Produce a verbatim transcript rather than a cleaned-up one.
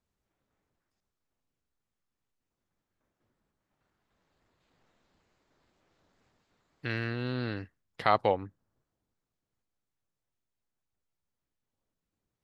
อืมครับผม